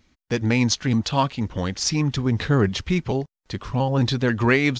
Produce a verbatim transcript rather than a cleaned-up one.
that mainstream talking points seem to encourage people to crawl into their graves